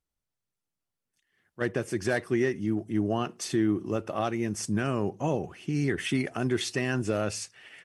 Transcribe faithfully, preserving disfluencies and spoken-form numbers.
Right. That's exactly it. You you want to let the audience know, oh, he or she understands us.